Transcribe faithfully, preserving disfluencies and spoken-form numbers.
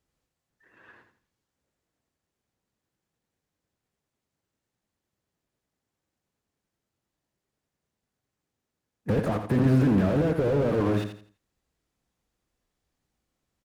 Evet, Akdeniz'de ne alaka var orada?